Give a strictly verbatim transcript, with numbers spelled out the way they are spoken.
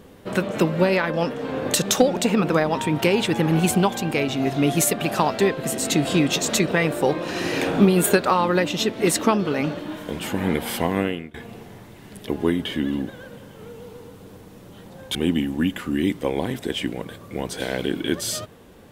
The, the way I want to talk to him and the way I want to engage with him, and he's not engaging with me, he simply can't do it because it's too huge, it's too painful, means that our relationship is crumbling. I'm trying to find a way to to maybe recreate the life that you want, once had. It, it's